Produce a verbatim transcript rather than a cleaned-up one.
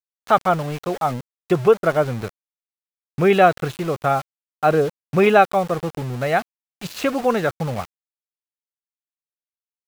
साफा नङैखौ आं जोबोद रागा जोंदों। मैला थोरसि-लथा आरो मैला काउन्टारफोरखौ नुनाया इसेबो गनायजाथाव नङा।